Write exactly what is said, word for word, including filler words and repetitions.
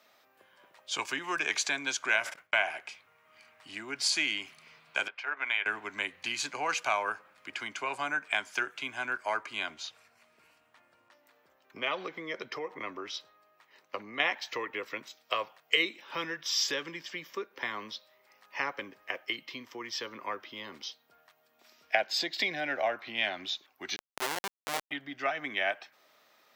So if we were to extend this graph back, you would see that the turbinator would make decent horsepower between twelve hundred and thirteen hundred R P Ms. Now looking at the torque numbers, the max torque difference of eight hundred seventy-three foot-pounds happened at eighteen forty-seven R P Ms. At sixteen hundred R P Ms, which is what you'd be driving at,